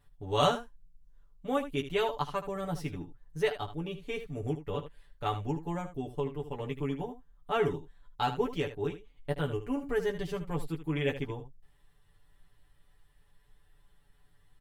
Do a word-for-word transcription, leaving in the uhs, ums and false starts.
বাহ! মই কেতিয়াও আশা কৰা নাছিলো যে আপুনি শেষ মুহূৰ্তত কামবোৰ কৰাৰ কৌশলটো সলনি কৰিব আৰু আগতীয়াকৈ এটা নতুন প্ৰেজেণ্টেশ্যন প্ৰস্তুত কৰি ৰাখিব।